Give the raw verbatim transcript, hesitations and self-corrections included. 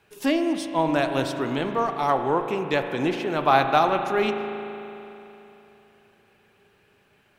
Things on that list, remember our working definition of idolatry?